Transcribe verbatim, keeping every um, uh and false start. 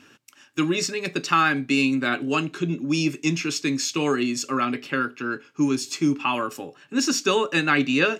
The reasoning at the time being that one couldn't weave interesting stories around a character who was too powerful. And this is still an idea,